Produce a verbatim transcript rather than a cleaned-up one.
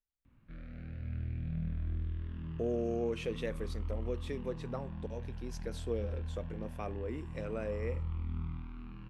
Poxa, Jefferson, então vou te, vou te dar um toque que isso que a sua, sua prima falou aí, ela é